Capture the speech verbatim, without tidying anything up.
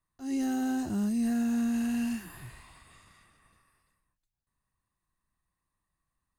Oh yeah, oh yeah.